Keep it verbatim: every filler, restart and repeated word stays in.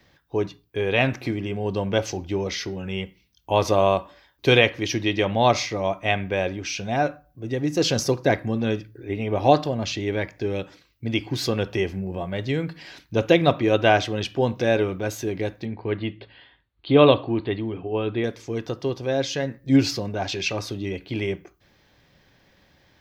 hogy rendkívüli módon be fog gyorsulni az a törekvés, ugye, hogy a Marsra ember jusson el. Ugye viccesen szokták mondani, hogy lényegében hatvanas évektől mindig huszonöt év múlva megyünk, de a tegnapi adásban is pont erről beszélgettünk, hogy itt kialakult egy új holdért folytatott verseny, űrszondás, és az, hogy kilép